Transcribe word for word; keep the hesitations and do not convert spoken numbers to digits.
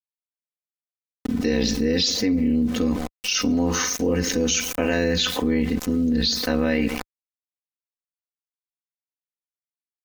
Desde este minuto sumo esfuerzos para descubrir dónde estaba y